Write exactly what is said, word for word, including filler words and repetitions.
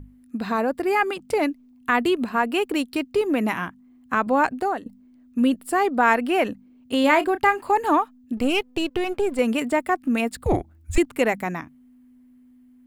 ᱵᱷᱟᱨᱚᱛ ᱨᱮᱭᱟᱜ ᱢᱤᱫᱴᱟᱝ ᱟᱹᱰᱤ ᱵᱷᱟᱜᱮ ᱠᱨᱤᱠᱮᱴ ᱴᱤᱢ ᱢᱮᱱᱟᱜᱼᱟ ᱾ ᱟᱵᱚᱣᱟᱜ ᱫᱚᱞ ᱢᱤᱫ ᱥᱟᱭ ᱵᱟᱨ ᱜᱮᱞ ᱮᱭᱟᱭ ᱜᱚᱴᱟᱝ ᱠᱷᱚᱱ ᱦᱚᱸ ᱰᱷᱮᱨ ᱴᱤ ᱴᱳᱭᱮᱱᱴᱤ ᱡᱮᱜᱮᱫ ᱡᱟᱠᱟᱛ ᱢᱮᱪ ᱠᱚ ᱡᱤᱛᱠᱟᱹᱨ ᱟᱠᱟᱱᱟ ᱾